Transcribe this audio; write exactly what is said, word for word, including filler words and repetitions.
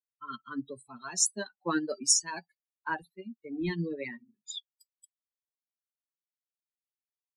a Antofagasta cuando Isaac Arce tenía nueve años.